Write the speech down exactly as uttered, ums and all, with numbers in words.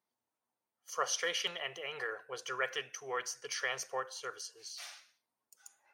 Frustration and anger was directed towards the transport services.